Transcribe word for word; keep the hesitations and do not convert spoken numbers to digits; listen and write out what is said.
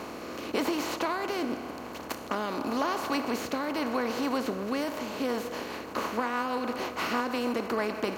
is he started, um, last week we started where he was with his crowd having the great big